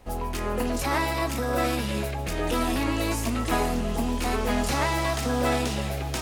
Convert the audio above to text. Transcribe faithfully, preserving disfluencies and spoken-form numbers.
I'm tired of the way